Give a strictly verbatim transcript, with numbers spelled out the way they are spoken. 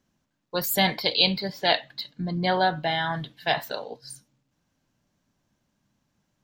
was sent to intercept Manila-bound vessels.